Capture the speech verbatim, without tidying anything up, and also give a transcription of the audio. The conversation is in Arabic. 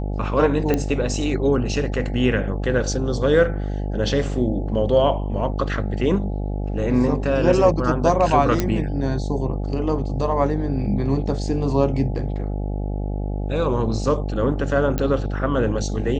فحوار ان انت مفهوم. تبقى سي اي او لشركه كبيره او كده في سن صغير، انا شايفه موضوع معقد حبتين، لان انت بالظبط، غير لازم لو يكون عندك بتتدرب خبره عليه كبيره. من صغرك، غير لو بتتدرب عليه من من وانت في سن صغير جدا كمان. ايوه، ما هو بالظبط، لو انت فعلا تقدر تتحمل المسؤوليه